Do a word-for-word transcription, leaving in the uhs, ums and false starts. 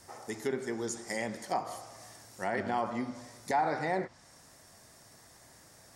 They could if it was handcuffed, right? Mm-hmm. Now, if you got a hand